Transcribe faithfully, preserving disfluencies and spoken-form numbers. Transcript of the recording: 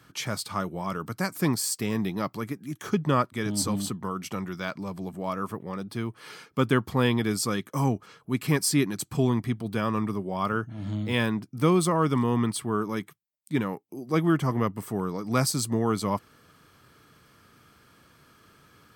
chest-high water, but that thing's standing up. Like, it, it could not get itself mm-hmm. submerged under that level of water if it wanted to, but they're playing it as like, oh, we can't see it, and it's pulling people down under the water. Mm-hmm. And those are the moments where, like, you know, like we were talking about before, like less is more is off.